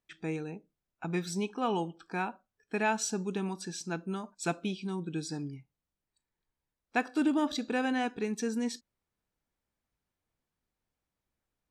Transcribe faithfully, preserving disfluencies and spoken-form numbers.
špejli, aby vznikla loutka, která se bude moci snadno zapíchnout do země. Takto doma připravené princezny